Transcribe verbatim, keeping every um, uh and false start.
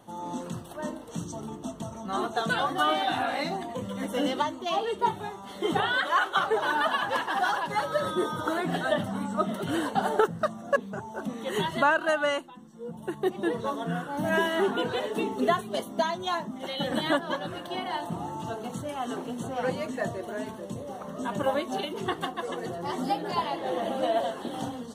No, tampoco. Que se levante. Va, Rebe. Unas pestañas. Delineado, lo que quieras. Lo que sea, lo que sea. Proyéctate, proyéctate. Aprovechen. Hazle cara.